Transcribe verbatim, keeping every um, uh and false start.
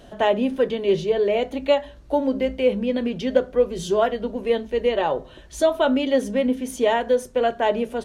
tarifa de energia elétrica, como determina a medida provisória do governo federal. São famílias beneficiadas pela tarifa